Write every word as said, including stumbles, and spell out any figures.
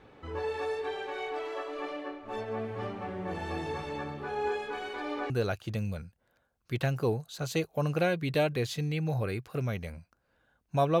सोमोन्दो लाखिदोंमोन, बिथांखौ सासे अनग्रा बिदा देरसिननि महरै फोरमायदों। माब्लाबासो